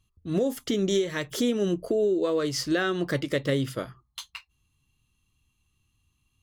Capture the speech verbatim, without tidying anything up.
Mufti ndiye hakimu mkuu wa Waislamu katika taifa.